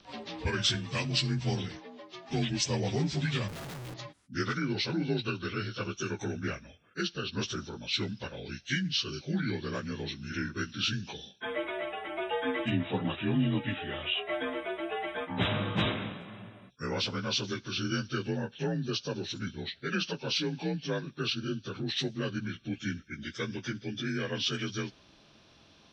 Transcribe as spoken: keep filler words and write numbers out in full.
Presentamos un informe con Gustavo Adolfo Villán. Bienvenidos, saludos desde el eje cafetero colombiano. Esta es nuestra información para hoy, quince de julio del año dos mil veinticinco. Información y noticias. Nuevas amenazas del presidente Donald Trump de Estados Unidos, en esta ocasión contra el presidente ruso Vladimir Putin, indicando que impondría aranceles del